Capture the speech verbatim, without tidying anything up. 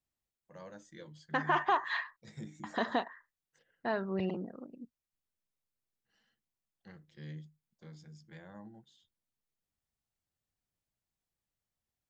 Por ahora sigamos en línea. Ah, bueno, bueno. Ok, entonces veamos.